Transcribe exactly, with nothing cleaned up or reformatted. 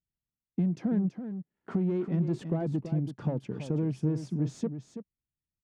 in turn, create and describe the team's culture. So there's this reciprocal